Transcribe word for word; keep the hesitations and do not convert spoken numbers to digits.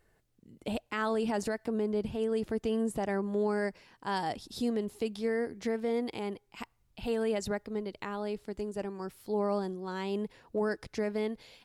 Allie has recommended Haley for things that are more uh, human figure driven, and ha- Haley has recommended Allie for things that are more floral and line work driven.